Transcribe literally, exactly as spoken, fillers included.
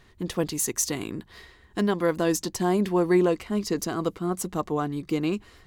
in twenty sixteen. A number of those detained were relocated to other parts of Papua New Guinea,